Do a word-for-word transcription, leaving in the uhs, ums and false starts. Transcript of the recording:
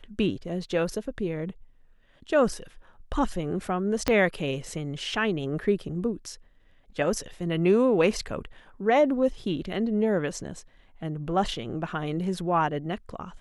beat as Joseph appeared. Joseph, puffing from the staircase in shining, creaking boots. Joseph in a new waistcoat, red with heat and nervousness, and blushing behind his wadded neckcloth.